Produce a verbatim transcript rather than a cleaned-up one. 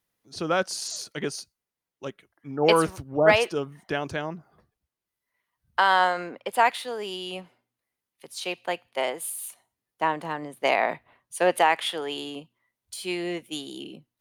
So that's, I guess, like, It's r right northwest of downtown? Um, it's actually if it's shaped like this, downtown is there. So it's actually to the